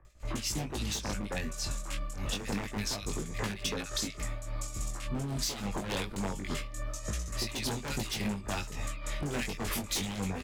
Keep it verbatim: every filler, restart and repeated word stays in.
Ich non sopravvivenza, non ci avevo mai pensato come fare la psiche. Non siamo come le automobili, se ci sono state ci montate, non è che poi funzionano meglio.